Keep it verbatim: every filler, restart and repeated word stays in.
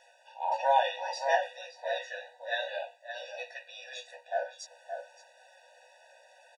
Right, it's having the equation, and, and it could be used in comparison.